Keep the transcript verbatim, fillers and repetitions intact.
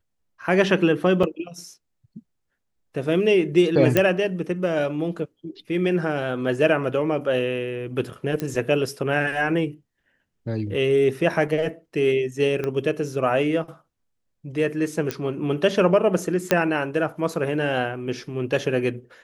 حاجه شكل الفايبر جلاس. انت فاهمني؟ دي فاهم. المزارع ديت بتبقى ممكن في منها مزارع مدعومه ب- بتقنيات الذكاء الاصطناعي يعني. ايوه. إيه، في حاجات إيه، زي الروبوتات الزراعيه ديت لسه مش من- منتشره بره، بس لسه يعني عندنا في مصر هنا مش منتشره جدا.